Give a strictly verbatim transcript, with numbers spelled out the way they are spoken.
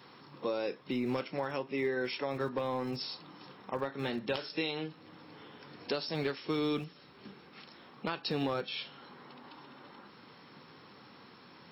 but be much more healthier, stronger bones. I recommend dusting, dusting their food, not too much.